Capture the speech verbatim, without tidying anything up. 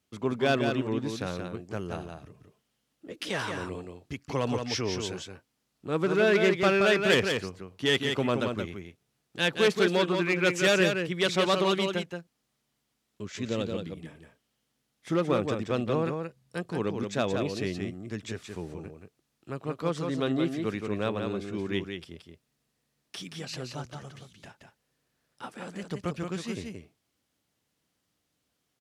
sgorgare un rivolo di sangue dall'albero. Mi chiamano piccola mocciosa, ma vedrai che imparerai presto chi è che comanda qui. Eh, questo è il modo di ringraziare chi vi ha salvato la vita. Uscì dalla cabina. Sulla guancia di Pandora ancora bruciavano i segni del ceffone, ma qualcosa di magnifico risuonava nelle sue orecchie. Chi vi ha salvato la vita? Aveva detto proprio così.